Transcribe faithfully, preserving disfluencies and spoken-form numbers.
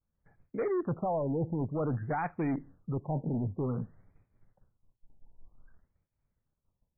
Maybe you could tell our listeners what exactly the company was doing.